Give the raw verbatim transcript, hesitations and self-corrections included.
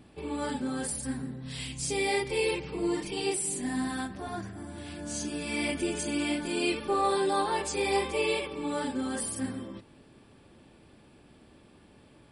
波罗僧揭谛菩提萨婆诃，揭谛揭谛波罗揭谛波罗僧。